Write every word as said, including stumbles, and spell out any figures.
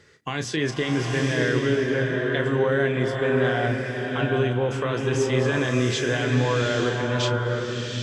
Honestly, his game has been uh, really good everywhere, and he's been uh, unbelievable for us this season, and he should have more uh, recognition.